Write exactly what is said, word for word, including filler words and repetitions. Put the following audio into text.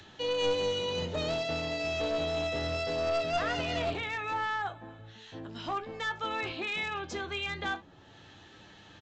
I need a hero. I'm holding out for a hero till the end of